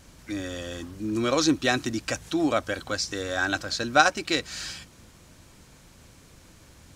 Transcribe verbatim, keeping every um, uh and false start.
eh, numerosi impianti di cattura per queste anatre selvatiche.